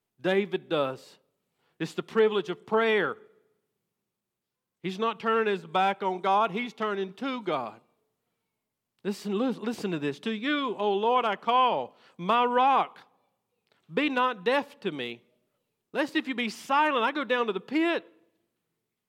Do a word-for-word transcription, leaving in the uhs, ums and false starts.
David does. It's the privilege of prayer. He's not turning his back on God. He's turning to God. Listen, listen to this. To you, O Lord, I call, my rock. Be not deaf to me, lest if you be silent, I go down to the pit.